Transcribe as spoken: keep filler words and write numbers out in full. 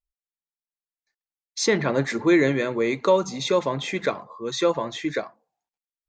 现场的指挥人员为高级消防区长和消防区长。